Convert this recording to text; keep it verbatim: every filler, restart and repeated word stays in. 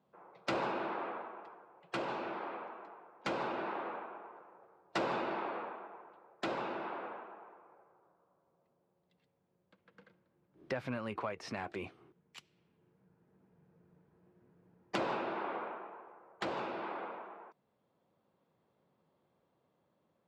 Definitely quite snappy.